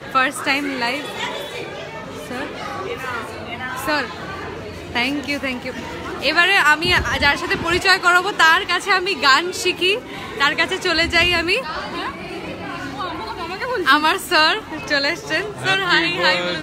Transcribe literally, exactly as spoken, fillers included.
First time live. Sir. Sir. Thank you, thank you. এবারে আমি যার সাথে পরিচয় করাবো তার কাছে আমি গান শিখি, তার কাছে চলে যাই আমি। আমার স্যার চলে এসেছেন। Sir high high.